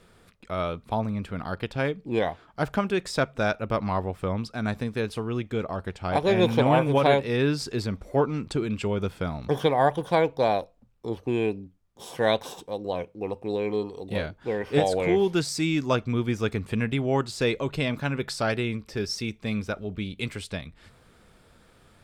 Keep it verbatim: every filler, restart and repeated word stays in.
uh, falling into an archetype. Yeah. I've come to accept that about Marvel films, and I think that it's a really good archetype. I think and it's knowing an archetype, what it is is important to enjoy the film. It's an archetype that is being stretched and like manipulated and yeah. like very it's cool to see like movies like Infinity War to say, okay, I'm kind of excited to see things that will be interesting.